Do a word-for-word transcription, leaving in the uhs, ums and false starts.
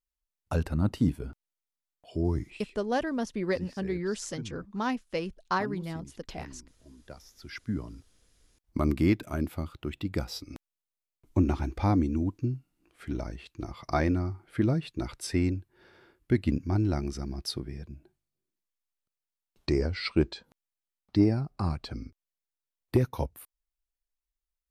Alternative. Ruhig. If the letter must be written under your censure, my faith, I renounce the task. Um das zu spüren. Man geht einfach durch die Gassen. Und nach ein paar Minuten, vielleicht nach einer, vielleicht nach zehn, beginnt man langsamer zu werden. Der Schritt. Der Atem. Der Kopf.